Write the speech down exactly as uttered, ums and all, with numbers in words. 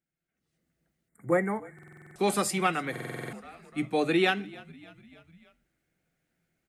Bueno, cosas iban a mejorar y podrían